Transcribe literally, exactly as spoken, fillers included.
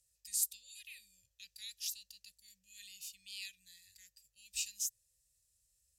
историю, а как что-то такое более эфемерное, как общество.